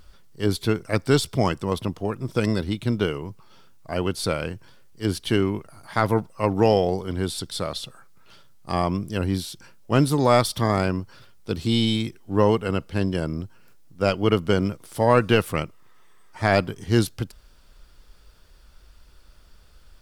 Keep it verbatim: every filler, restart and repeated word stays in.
is to, at this point, the most important thing that he can do, I would say, is to have a, a role in his successor. Um, you know, he's, when's the last time that he wrote an opinion that would have been far different had his